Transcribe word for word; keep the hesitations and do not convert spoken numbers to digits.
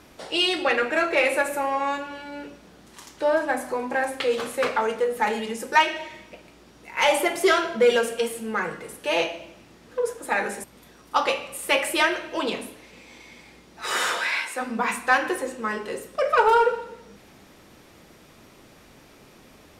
Y bueno, creo que esas son todas las compras que hice ahorita en Sally Beauty Supply, a excepción de los esmaltes, que vamos a pasar a los esmaltes. Ok, sección uñas. Uf, son bastantes esmaltes, por favor.